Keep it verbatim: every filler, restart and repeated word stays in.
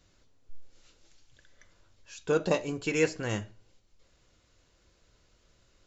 что то интересное